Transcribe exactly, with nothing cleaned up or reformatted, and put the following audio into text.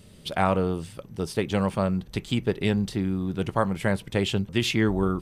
out of the State General Fund to keep it into the Department of Transportation. This year we're